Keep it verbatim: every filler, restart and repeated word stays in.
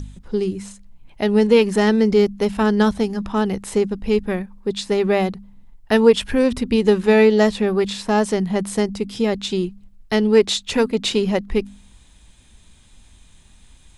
police, and when they examined it, they found nothing upon it save a paper, which they read, and which proved to be the very letter which Sazen had sent to Kihachi, and which Chokichi had picked